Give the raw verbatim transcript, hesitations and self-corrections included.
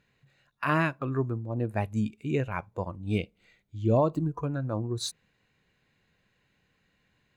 عقل رو به عنوان ودیعه ربانیه یاد میکنن و اون رو